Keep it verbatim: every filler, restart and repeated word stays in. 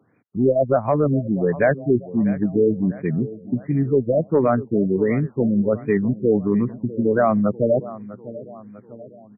Rüyada halanızı ve dert geçtiğinizi gördüyseniz, içinize dert olan şeyleri en sonunda sevmiş olduğunuz kişilere anlatarak